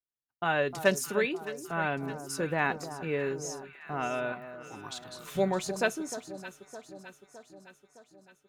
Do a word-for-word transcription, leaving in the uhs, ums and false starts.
Uh, defense three, um, so that is, uh, four more successes. four more successes?